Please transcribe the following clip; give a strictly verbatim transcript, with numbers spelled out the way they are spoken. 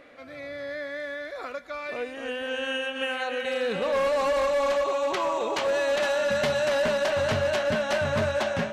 અને હડકાઈ મેલડી હો